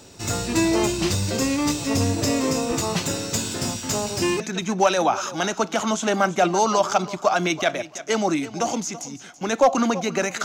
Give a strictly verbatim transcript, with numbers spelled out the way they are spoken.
di ju boole wax ma ne ko Thierno Souleymane Diallo loo xam ci ko amee diabète hémorroïde ndoxum siti mu ne kooku na ma jégg rek